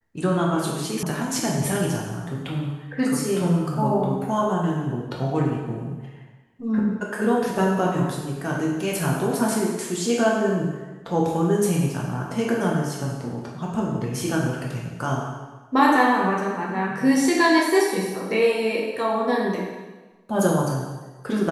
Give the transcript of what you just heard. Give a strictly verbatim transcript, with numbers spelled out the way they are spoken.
일어나가지고 씻자 한 시간 이상이잖아. 교통, 교통 그치. 그것도 어, 포함하면 뭐 더 걸리고. 그, 음, 그런 부담감이 없으니까 늦게 자도 사실 두 시간은 더 버는 셈이잖아. 퇴근하는 시간도 더 합하면 뭐 네 시간 이렇게 되니까. 맞아, 맞아, 맞아. 그 시간에 쓸 수 있어. 내가 원하는 대로. 맞아, 맞아. 그래서